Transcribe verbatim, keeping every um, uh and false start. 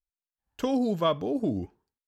Tohu wabohu.